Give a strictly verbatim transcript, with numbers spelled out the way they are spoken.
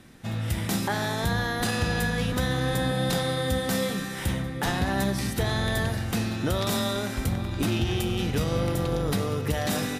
曖昧明日の色が